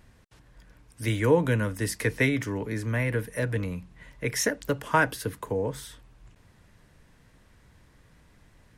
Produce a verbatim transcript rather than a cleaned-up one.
The organ of this cathedral is made of ebony, except the pipes, of course.